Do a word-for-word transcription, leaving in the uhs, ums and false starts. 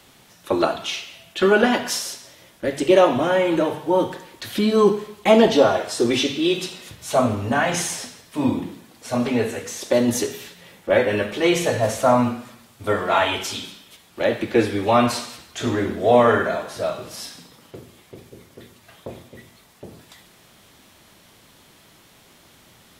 for lunch, to relax, right? To get our mind off work, to feel energized. So we should eat some nice food, something that's expensive, right? And a place that has some variety, right? Because we want to reward ourselves.